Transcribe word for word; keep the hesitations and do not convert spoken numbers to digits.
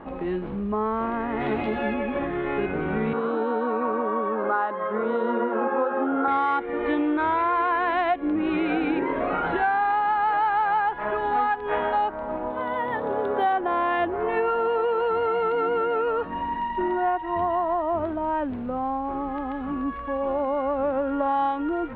is mine. The dream I dreamed was not denied me. Just one look and then I knew that all I longed for long ago